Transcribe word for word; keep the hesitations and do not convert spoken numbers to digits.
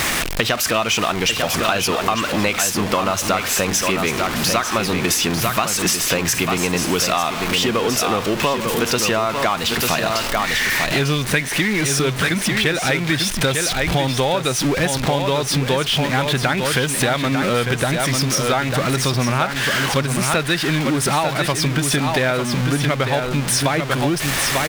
Ich habe es gerade schon angesprochen, also am nächsten Donnerstag Thanksgiving. Sag mal so ein bisschen, was ist Thanksgiving in den U S A? Hier bei uns in Europa wird das ja gar nicht gefeiert. Also Thanksgiving ist äh, prinzipiell eigentlich das Pendant, das U S-Pendant zum deutschen Erntedankfest. Ja, man äh, bedankt sich sozusagen für alles, was man hat. Und es ist tatsächlich in den U S A auch einfach so ein bisschen der, so würde ich mal behaupten, zweitgrößte